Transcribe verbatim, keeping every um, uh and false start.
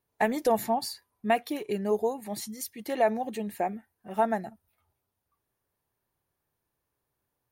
Amis d'enfance, Makey et Noro vont s'y disputer l'amour d'une femme, Ramana.